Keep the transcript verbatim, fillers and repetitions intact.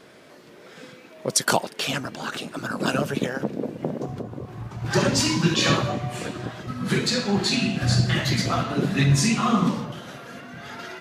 what's it called? Camera blocking. I'm gonna run over here. Dancing the Charm. Victor Ortiz and his partner Lindsay Arnold.